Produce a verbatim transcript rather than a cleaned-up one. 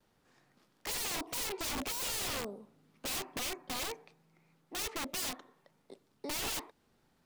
Go, Badger, go! Bark, bark, bark. Now for bark. Let up.